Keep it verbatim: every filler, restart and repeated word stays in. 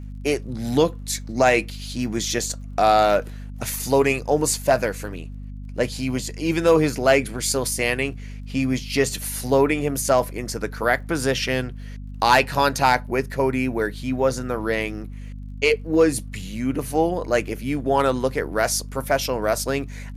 it looked like he was just uh, a floating, almost feather for me. Like he was, even though his legs were still standing, he was just floating himself into the correct position, eye contact with Cody where he was in the ring. It was beautiful. Like if you want to look at rest, professional wrestling